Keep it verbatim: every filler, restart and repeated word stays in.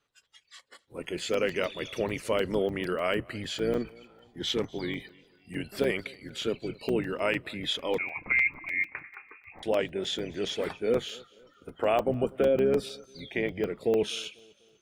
Like I said, I got my twenty-five millimeter eyepiece in. You simply, you'd think, you'd simply pull your eyepiece out, slide this in just like this. The problem with that is you can't get a close